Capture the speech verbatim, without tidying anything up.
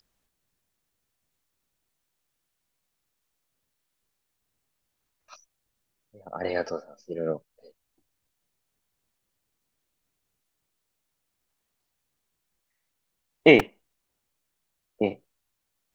いや、ありがとうございます。いろいろ。ええ、ええ。